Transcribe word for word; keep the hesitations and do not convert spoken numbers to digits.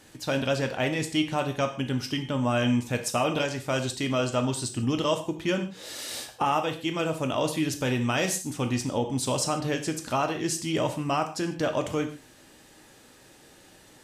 zweiunddreißig hat eine S D-Karte gehabt mit dem stinknormalen F A T zweiunddreißig-Filesystem, also da musstest du nur drauf kopieren. Aber ich gehe mal davon aus, wie das bei den meisten von diesen Open-Source-Handhelds jetzt gerade ist, die auf dem Markt sind. Der Odroid